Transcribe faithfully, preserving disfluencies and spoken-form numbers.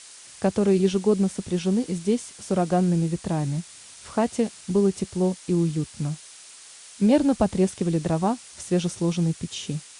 которые ежегодно сопряжены здесь с ураганными ветрами. В хате было тепло и уютно. Мерно потрескивали дрова в свежесложенной печи.